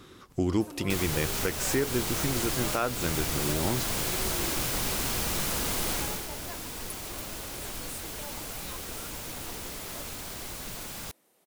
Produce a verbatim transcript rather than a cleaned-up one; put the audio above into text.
O grupo tinha vindo a enfraquecer desde o fim dos atentados em dois mil e onze.